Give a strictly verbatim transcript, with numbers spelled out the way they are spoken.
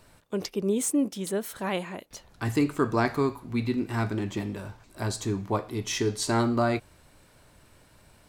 und genießen diese Freiheit. I think for Black Oak, we didn't have an agenda as to what it should sound like.